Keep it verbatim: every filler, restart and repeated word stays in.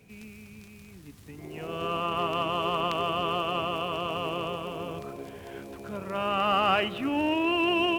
В краю